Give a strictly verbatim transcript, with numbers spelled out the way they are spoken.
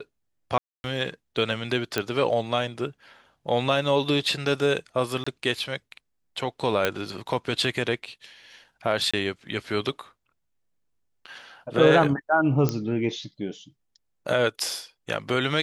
pandemi döneminde bitirdi ve online'dı. Online olduğu için de de hazırlık geçmek çok kolaydı. Kopya çekerek her şeyi yap- yapıyorduk. Ve Öğrenmeden hazırlığı geçtik diyorsun. evet, yani bölüme